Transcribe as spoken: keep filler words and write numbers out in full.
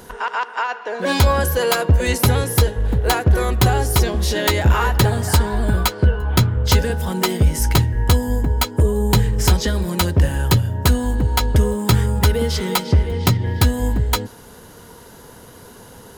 Mais moi c'est la puissance, la tentation. Chérie, attention. Tu veux prendre des risques, ouh, ouh. Sentir mon odeur, tout, tout. Bébé chérie,